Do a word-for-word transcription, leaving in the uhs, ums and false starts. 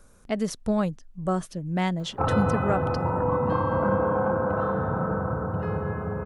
At this point, Buster managed to interrupt her.